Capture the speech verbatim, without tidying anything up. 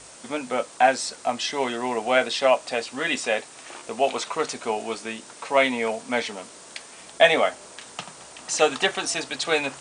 But as I'm sure you're all aware, the Sharp test really said that what was critical was the cranial measurement. Anyway, so the differences between the